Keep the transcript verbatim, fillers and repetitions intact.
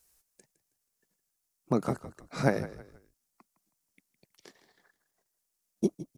まあ、が、はい。い